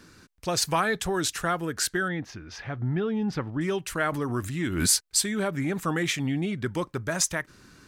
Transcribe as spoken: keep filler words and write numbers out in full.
Plus, Viator's travel experiences have millions of real traveler reviews, so you have the information you need to book the best activities.